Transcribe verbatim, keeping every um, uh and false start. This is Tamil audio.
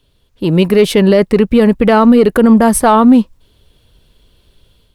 இமிகிரேஷன்ல திருப்பி அனுப்பிடாம இருக்கணும்டா சாமி.